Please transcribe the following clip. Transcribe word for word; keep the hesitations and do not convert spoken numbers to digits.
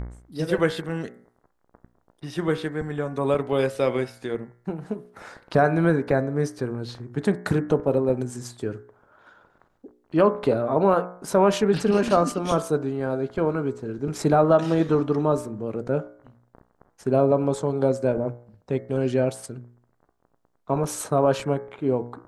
Ya Kişi da başı bir, kişi başı bir milyon dolar bu hesaba istiyorum. kendime kendime istiyorum her şeyi. Bütün kripto paralarınızı istiyorum. Yok ya, ama savaşı bitirme şansım varsa dünyadaki onu bitirirdim. Silahlanmayı durdurmazdım bu arada. Silahlanma son gaz devam. Teknoloji artsın. Ama savaşmak yok.